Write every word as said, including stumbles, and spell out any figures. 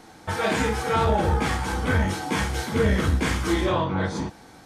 Sprawą, spring, spring, wyjątek.